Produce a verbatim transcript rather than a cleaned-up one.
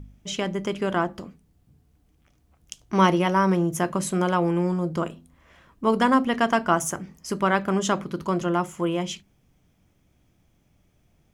și a deteriorat-o. Maria l-a amenințat că sună la unu unu doi. Bogdan a plecat acasă, supărat că nu și-a putut controla furia și